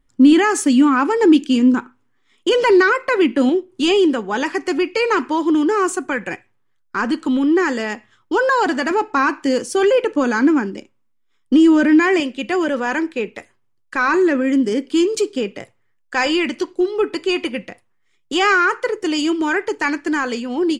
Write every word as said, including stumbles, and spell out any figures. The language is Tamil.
நிராசையும் அவநம்பிக்கையும் தான். இந்த நாட்டை விட்டும் ஏன் இந்த உலகத்தை விட்டே நான் போகணும்னு ஆசைப்படுறேன். அதுக்கு முன்னால உன்ன ஒரு தடவை பார்த்து சொல்லிட்டு போலான்னு வந்தேன். நீ ஒரு நாள் என்கிட்ட ஒரு வரம் கேட்ட, காலில் விழுந்து கெஞ்சி கேட்ட, கையெடுத்து கும்பிட்டு கேட்டுக்கிட்ட. என் ஆத்திரத்திலையும் முரட்டு தனத்தினாலையும் நீ